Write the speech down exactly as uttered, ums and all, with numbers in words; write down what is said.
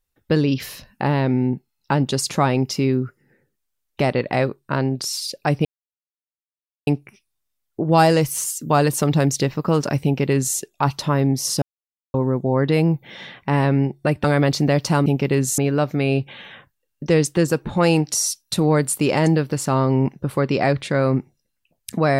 belief um, and just trying to get it out. And I think, think while it's while it's sometimes difficult, I think it is at times so rewarding. Um, like I mentioned there, Tell Me, I think it is Me, Love Me. There's there's a point towards the end of the song before the outro where